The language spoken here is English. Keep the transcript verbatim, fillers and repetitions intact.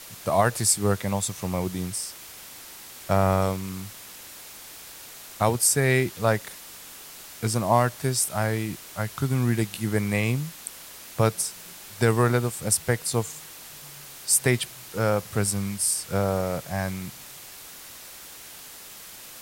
the artist's work and also from audience. Um, I would say, like, as an artist, I I couldn't really give a name, but there were a lot of aspects of stage uh, presence uh, and